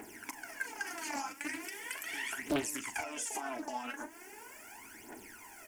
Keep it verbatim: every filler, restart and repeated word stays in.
is the proposed final audit